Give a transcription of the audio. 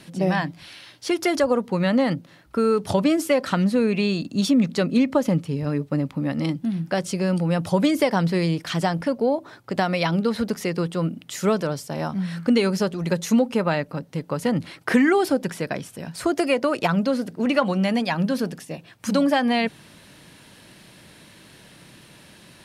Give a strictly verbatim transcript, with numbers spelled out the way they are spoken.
네. 실질적으로 보면은 그 법인세 감소율이 이십육 점 일 퍼센트예요. 이번에 보면은. 음. 그러니까 지금 보면 법인세 감소율이 가장 크고 그다음에 양도소득세도 좀 줄어들었어요. 음. 근데 여기서 우리가 주목해봐야 될 것은 근로소득세가 있어요. 소득에도 양도소득 우리가 못 내는 양도소득세 부동산을